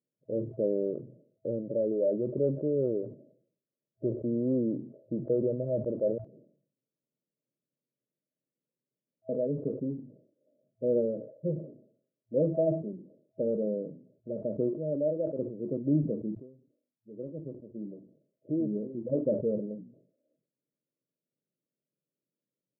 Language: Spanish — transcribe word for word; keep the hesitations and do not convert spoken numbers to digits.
Este, en realidad yo creo que, que sí, sí podríamos aportar. La verdad es que sí, pero no es fácil, pero la paciencia es larga, pero se es dulce, así que yo creo que sí es posible. Sí, y, y hay que hacerlo.